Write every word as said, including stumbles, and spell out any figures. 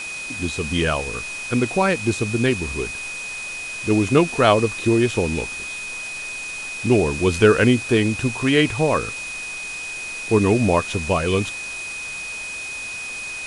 quietness of the hour and the quietness of the neighborhood. There was no crowd of curious onlookers, nor was there anything to create horror, for no marks of violence